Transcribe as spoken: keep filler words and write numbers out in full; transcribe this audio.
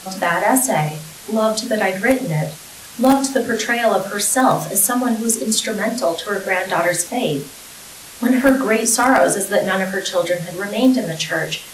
loved that essay, loved that I'd written it, loved the portrayal of herself as someone who was instrumental to her granddaughter's faith. One of her great sorrows is that none of her children had remained in the church,